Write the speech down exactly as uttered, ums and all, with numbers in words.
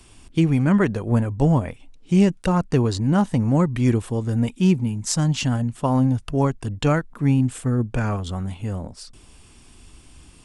He remembered that when a boy, he had thought there was nothing more beautiful than the evening sunshine falling athwart the dark green fir boughs on the hills.